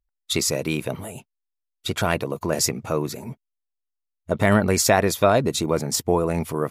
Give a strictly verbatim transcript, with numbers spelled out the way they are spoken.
she said evenly. She tried to look less imposing. Apparently satisfied that she wasn't spoiling for a